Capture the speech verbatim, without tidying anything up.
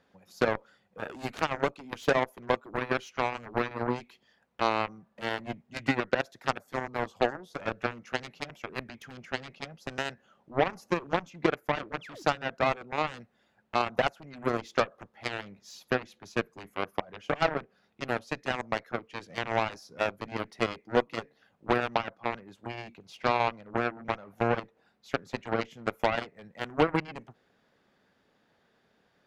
with. So uh, you kind of look at yourself and look at where you're strong and where you're weak, um, and you, you do your best to kind of fill in those holes uh, during training camps or in between training camps. And then once the, once you get a fight, once you sign that dotted line, uh, that's when you really start preparing very specifically for a fighter. So I would, you know, sit down with my coaches, analyze uh, videotape, look at where my opponent is weak and strong, and where we want to avoid certain situations of the fight, and, and where we need to